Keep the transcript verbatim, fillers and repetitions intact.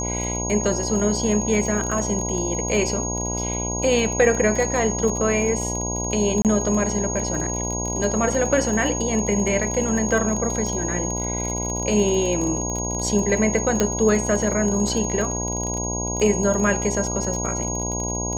Entonces uno sí empieza a sentir eso, eh, pero creo que acá el truco es eh, no tomárselo personal, no tomárselo personal y entender que en un entorno profesional, eh, simplemente cuando tú estás cerrando un ciclo, es normal que esas cosas pasen.